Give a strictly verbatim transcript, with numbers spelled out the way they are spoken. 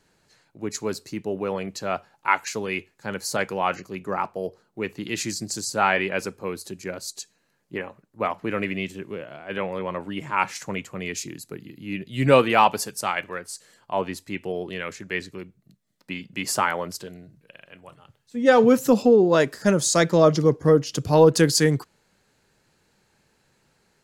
which was people willing to actually kind of psychologically grapple with the issues in society as opposed to just, you know, well, we don't even need to, I don't really want to rehash twenty twenty issues, but you, you, you know, the opposite side where it's all these people, you know, should basically be, be silenced and, and whatnot. So yeah, with the whole like kind of psychological approach to politics and